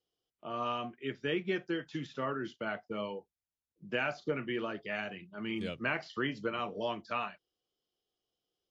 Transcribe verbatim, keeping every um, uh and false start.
Um, if they get their two starters back, though, that's going to be like adding. I mean, yep. Max Fried's been out a long time.